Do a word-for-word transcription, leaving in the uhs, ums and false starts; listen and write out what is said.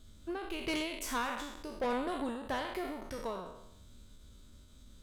কেটেলের ছাড়যুক্ত পণ্যগুলো তালিকাভুক্ত করো।